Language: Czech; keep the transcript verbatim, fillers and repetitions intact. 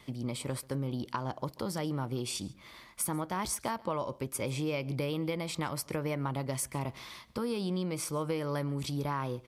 než roztomilý, ale o to zajímavější. Samotářská poloopice žije kde jinde než na ostrově Madagaskar. To je jinými slovy lemuří ráj.